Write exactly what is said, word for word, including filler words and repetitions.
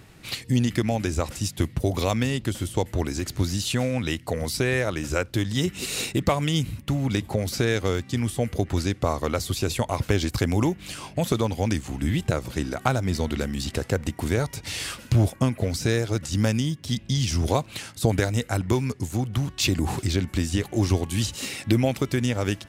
Uniquement des artistes programmés, que ce soit pour les expositions, les concerts, les ateliers. Et parmi tous les concerts qui nous sont proposés par l'association Arpège et Trémolo, on se donne rendez-vous le huit avril à la Maison de la Musique à Cap Découverte pour un concert d'Imani qui y jouera son dernier album Vodou Cello. Et j'ai le plaisir aujourd'hui de m'entretenir avec